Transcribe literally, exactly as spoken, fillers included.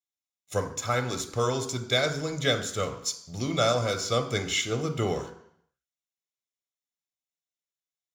From timeless pearls to dazzling gemstones, Blue Nile has something she'll adore.